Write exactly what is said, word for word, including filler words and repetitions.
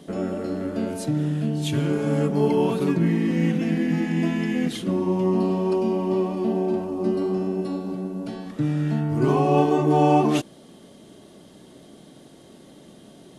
제못 위리소